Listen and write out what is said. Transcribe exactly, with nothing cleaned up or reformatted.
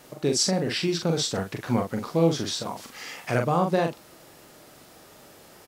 dead center, she's going to start to come up and close herself. At about that